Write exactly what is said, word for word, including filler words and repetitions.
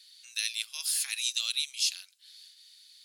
صندلی‌ها خریداری میشن.